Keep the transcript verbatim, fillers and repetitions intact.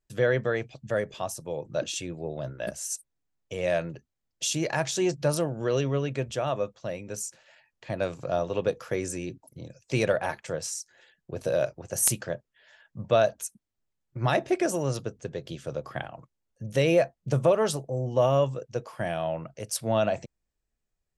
very, very, very possible that she will win this. And she actually does a really, really good job of playing this kind of a uh, little bit crazy, you know, theater actress with a with a secret. But my pick is Elizabeth Debicki for The Crown. They, the voters love The Crown. It's won, I think,